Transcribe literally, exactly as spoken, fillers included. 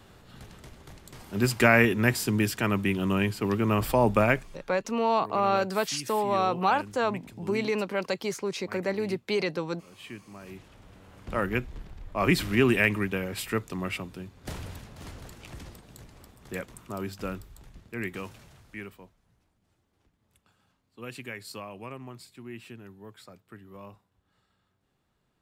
And this guy next to me is kind of being annoying, so we're gonna fall back. Поэтому двадцать шестого марта были, например, такие случаи, когда люди перед... Shoot my target. Oh, he's really angry there. I stripped him or something. Yep, now he's done. There you go. Beautiful. So as you guys saw, one-on-one situation, it works out pretty well.